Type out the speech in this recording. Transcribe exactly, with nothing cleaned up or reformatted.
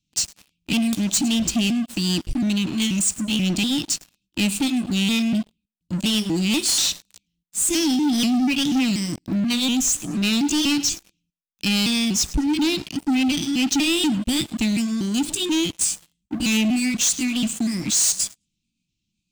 in order to maintain the permanent mask mandate if and when they wish. So you already have mask mandate as permanent according to E J, but they're lifting it by March thirty-first.